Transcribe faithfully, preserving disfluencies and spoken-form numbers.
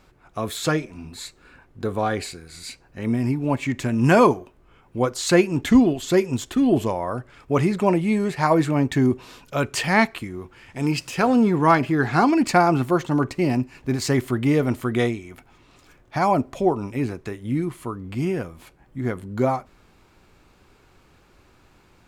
of Satan's devices. Amen. He wants you to know what Satan tools, Satan's tools are, what he's going to use, how he's going to attack you. And he's telling you right here, how many times in verse number ten did it say forgive and forgave? How important is it that you forgive? You have got